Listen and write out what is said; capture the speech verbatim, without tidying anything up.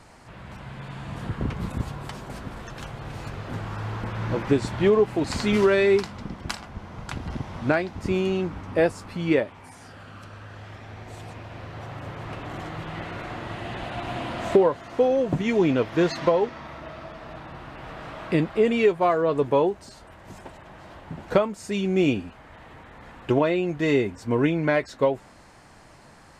of this beautiful Sea Ray nineteen S P X. For a full viewing of this boat and any of our other boats, come see me, Dwayne Diggs, Marine Max Golf